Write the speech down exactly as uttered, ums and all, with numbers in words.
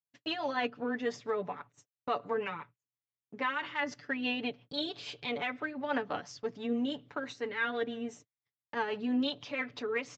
feel like we're just robots, but we're not. God has created each and every one of us with unique personalities, uh, unique characteristics,